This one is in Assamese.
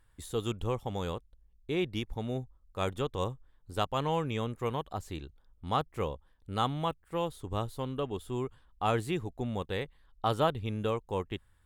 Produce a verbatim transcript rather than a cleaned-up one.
বিশ্বযুদ্ধৰ সময়ত এই দ্বীপসমূহ কাৰ্যতঃ জাপানৰ নিয়ন্ত্ৰণত আছিল, মাত্ৰ নামমাত্ৰ সুভাষ চন্দ্ৰ বসুৰ আৰ্জী হুকুম মতে আজাদ হিন্দৰ কৰ্তৃত্বত।